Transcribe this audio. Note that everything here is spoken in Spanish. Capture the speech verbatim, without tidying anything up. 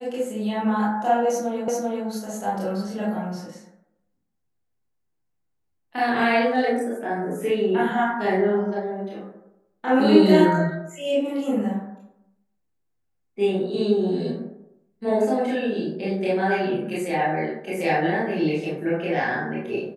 que se llama Tal vez no le, no le gustas tanto, no sé si la conoces. A, a él no le gustas tanto, sí, Ajá, a él no le gusta mucho. a mí me encanta, Y sí, es bien linda. sí, y me gusta mucho el, el tema del que se habla, que se habla, del ejemplo que dan, de que